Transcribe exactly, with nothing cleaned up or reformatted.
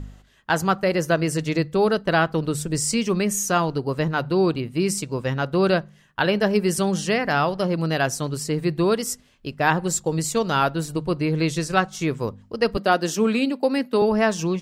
As matérias da mesa diretora tratam do subsídio mensal do governador e vice-governadora, além da revisão geral da remuneração dos servidores e cargos comissionados do Poder Legislativo. O deputado Julinho comentou o reajuste